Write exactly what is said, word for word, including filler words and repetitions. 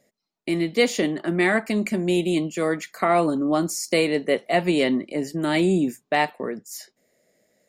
In addition, American comedian George Carlin once stated that Evian is naive backwards.